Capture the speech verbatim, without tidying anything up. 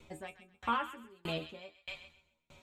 as I can possibly make it.